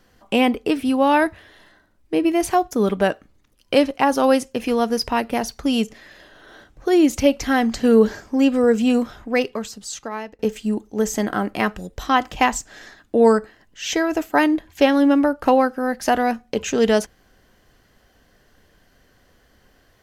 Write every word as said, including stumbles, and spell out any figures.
And if you are, maybe this helped a little bit. If, as always, if you love this podcast, please, please take time to leave a review, rate, or subscribe if you listen on Apple Podcasts, or share with a friend, family member, coworker, et cetera. It truly does